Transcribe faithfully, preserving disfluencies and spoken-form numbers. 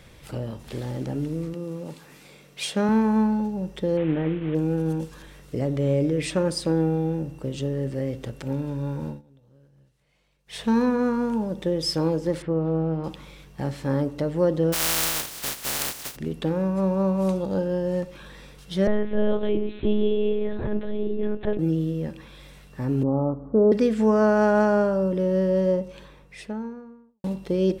Cœur plein d'amour, chante ma lion, la belle chanson que je vais t'apprendre. Chante sans effort, afin que ta voix d'or soit plus tendre. Je veux réussir un brillant avenir, un morceau des voiles, chanter.